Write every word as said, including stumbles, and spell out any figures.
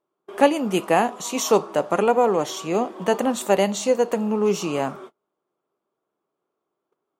Cal indicar si s'opta per l'avaluació de transferència de tecnologia.